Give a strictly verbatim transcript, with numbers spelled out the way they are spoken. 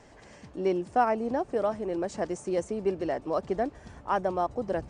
للفاعلين في راهن المشهد السياسي بالبلاد، مؤكدا عدم قدرة